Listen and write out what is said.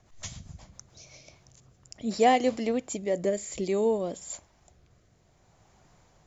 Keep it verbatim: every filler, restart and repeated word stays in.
я люблю тебя до слез